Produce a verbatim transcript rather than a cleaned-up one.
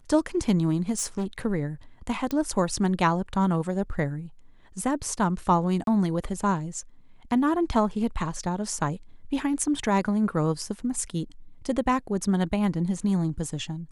Still continuing his fleet career, the headless horseman galloped on over the prairie, Zeb Stump following only with his eyes, and not until he had passed out of sight behind some straggling groves of mesquite did the backwoodsman abandon his kneeling position.